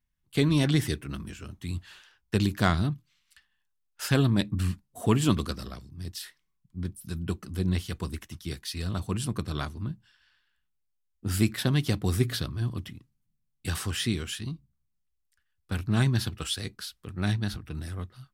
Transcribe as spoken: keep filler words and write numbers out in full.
Και είναι η αλήθεια του, νομίζω, ότι τελικά θέλαμε, χωρίς να το καταλάβουμε, έτσι, δεν, δεν, δεν έχει αποδεικτική αξία, αλλά χωρίς να το καταλάβουμε, δείξαμε και αποδείξαμε ότι η αφοσίωση περνάει μέσα από το σεξ, περνάει μέσα από τον έρωτα,